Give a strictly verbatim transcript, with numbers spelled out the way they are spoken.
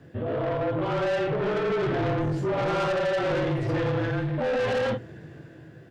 All my burdens lighten.